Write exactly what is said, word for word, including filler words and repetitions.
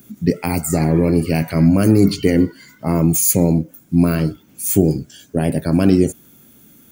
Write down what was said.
the ads that are running here. I can manage them um, from my phone, right? I can manage it